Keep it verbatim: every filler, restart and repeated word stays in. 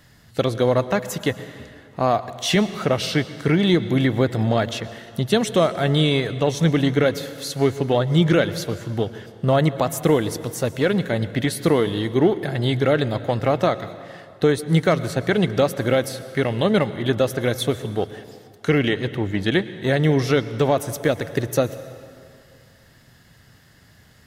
Это разговор о тактике. А чем хороши крылья были в этом матче? Не тем, что они должны были играть в свой футбол, они не играли в свой футбол, но они подстроились под соперника, они перестроили игру, и они играли на контратаках. То есть не каждый соперник даст играть первым номером или даст играть в свой футбол. Крылья это увидели, и они уже к двадцать пятой, к тридцатой